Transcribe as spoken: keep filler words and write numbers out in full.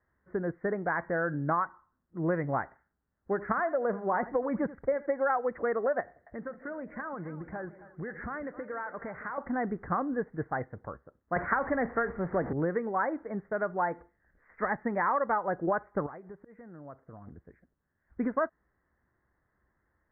person is sitting back there not living life. We're trying to live life, but we just can't figure out which way to live it. And so it's really challenging because we're trying to figure out, okay, how can I become this decisive person? Like, how can I start just like living life instead of like stressing out about like what's the right decision and what's the wrong decision? Because let's